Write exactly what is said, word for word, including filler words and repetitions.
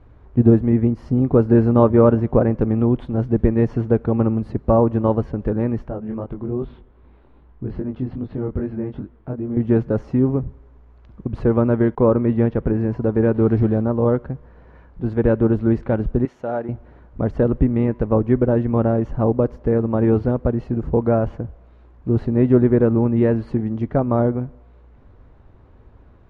de dois mil e vinte e cinco, às dezenove horas e quarenta minutos, nas dependências da Câmara Municipal de Nova Santa Helena, Estado de Mato Grosso, o excelentíssimo senhor presidente Ademir Dias da Silva, observando haver quórum mediante a presença da vereadora Juliana Lorca, dos vereadores Luiz Carlos Pelissari, Marcelo Pimenta, Valdir Braz de Moraes, Raul Batistello, Mariozan Aparecido Fogaça, Lucineide Oliveira Luna e Ézio Silvino de Camargo,